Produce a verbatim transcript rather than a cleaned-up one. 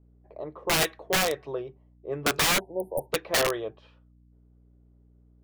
and cried quietly in the darkness of the carriage.